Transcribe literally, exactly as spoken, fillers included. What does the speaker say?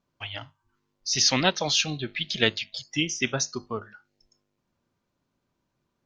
rien, c'est son intention depuis qu'il a dû quitter Sébastopol.